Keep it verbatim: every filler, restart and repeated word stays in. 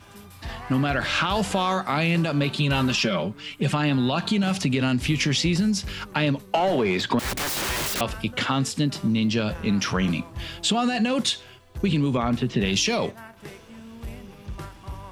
No matter how far I end up making on the show, if I am lucky enough to get on future seasons, I am always going to be a constant ninja in training. So on that note, we can move on to today's show.